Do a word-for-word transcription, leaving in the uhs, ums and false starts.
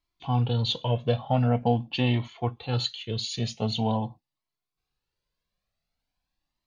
Fountains of the Honourable J. Fortescue ceased as well.